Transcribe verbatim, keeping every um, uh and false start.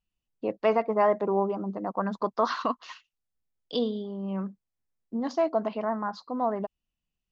que pese a que sea de Perú, obviamente no conozco todo. Y no sé, contagiarme más como de la